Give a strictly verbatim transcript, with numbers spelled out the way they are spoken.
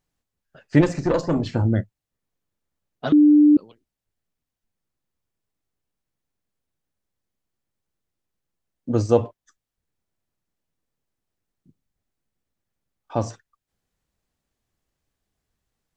في ناس كتير اصلا مش فاهماه. انا بالظبط. حصل.